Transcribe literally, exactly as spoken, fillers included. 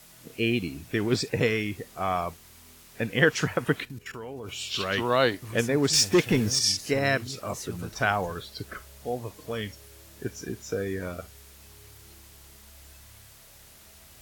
eighty, there was a uh, an air traffic controller strike, strike. and they were sticking scabs up in the towers to call the planes. It's it's a uh,